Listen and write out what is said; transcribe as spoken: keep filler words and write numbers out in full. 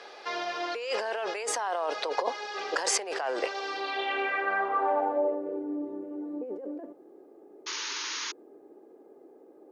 बेघर और बेसहारा औरतों को घर से निकाल दे।